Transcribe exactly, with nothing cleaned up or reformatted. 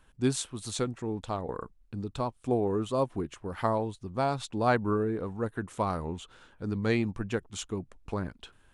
This was the central tower, in the top floors of which were housed the vast library of record files and the main projectoscope plant.